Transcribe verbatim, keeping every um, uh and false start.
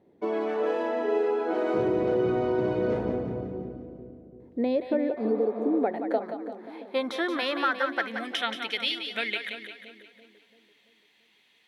நேயர்கள் அனைவருக்கும் வணக்கம். இன்று மே மாதம் பதிமூன்றாம் தேதி வெள்ளிக்கிழமை.